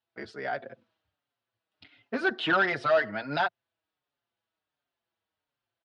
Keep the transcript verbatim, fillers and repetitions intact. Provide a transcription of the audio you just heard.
Obviously, I did. This is a curious argument, not